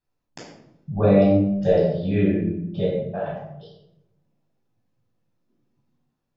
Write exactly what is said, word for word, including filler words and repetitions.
When did you get back?